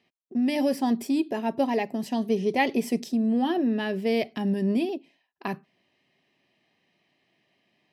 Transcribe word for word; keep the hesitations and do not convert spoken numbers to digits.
mes ressentis par rapport à la conscience végétale et ce qui, moi, m'avait amené à